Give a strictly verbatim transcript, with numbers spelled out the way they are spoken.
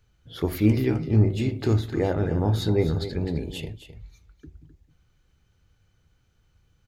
Suo figlio in Egitto a spiare le mosse dei nostri nemici.